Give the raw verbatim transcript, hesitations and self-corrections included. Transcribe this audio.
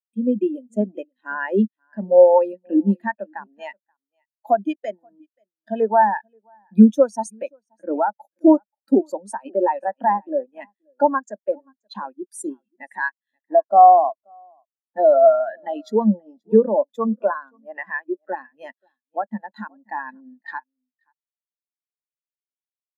ที่ไม่ดีอย่างเช่นเด็กหายขโมยหรือมีฆาตกรรมเนี่ยคนที่เป็นเขาเรียกว่า usual suspect หรือว่าผู้ถูกสงสัยในรายแรกๆเลยเนี่ยก็มักจะเป็นชาวยิปซีนะคะแล้วก็เอ่อในช่วงยุโรปช่วงกลางเนี่ยนะคะยุคกลางเนี่ยวัฒนธรรมการค้า